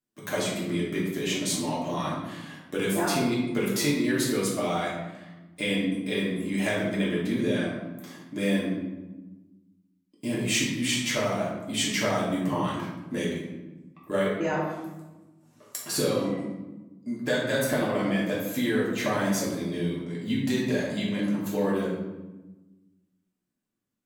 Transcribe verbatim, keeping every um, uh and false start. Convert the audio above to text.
because you can be a big fish in a small pond. But if yeah. ten, but if ten years goes by and and you haven't been able to do that, then you know you should you should try you should try a new pond maybe, right? Yeah. So that that's kind of what I meant. That fear of trying something new. You did that. You went from Florida